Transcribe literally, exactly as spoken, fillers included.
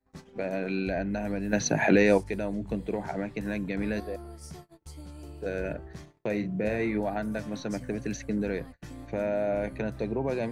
بل- لأنها مدينة ساحلية وكده، وممكن تروح أماكن هناك جميلة زي آه، قايتباي، وعندك مثلا مكتبة الإسكندرية. فكانت تجربة جميلة.